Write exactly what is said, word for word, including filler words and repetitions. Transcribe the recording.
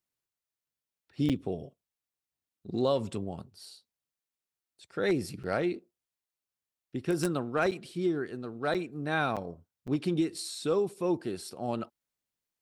people, loved ones. It's crazy, right? Because in the right here, in the right now, we can get so focused on